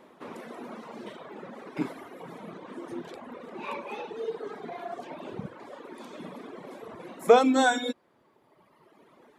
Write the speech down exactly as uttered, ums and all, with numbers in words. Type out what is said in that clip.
فمن